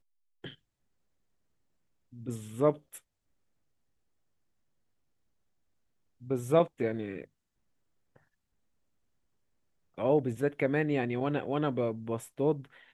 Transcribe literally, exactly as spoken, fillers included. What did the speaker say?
بالظبط. بالظبط يعني. اه بالذات كمان يعني، وانا وانا ب- بصطاد،